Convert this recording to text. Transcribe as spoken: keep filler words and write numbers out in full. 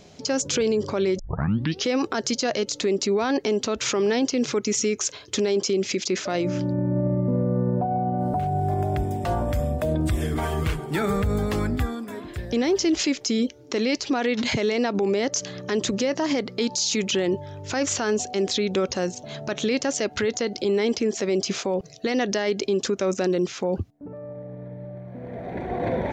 Teachers Training College, became a teacher at twenty-one and taught from nineteen forty-six to nineteen fifty-five. In nineteen fifty, the late married Helena Bomet and together had eight children, five sons and three daughters, but later separated in nineteen seventy-four. Lena died in two thousand four.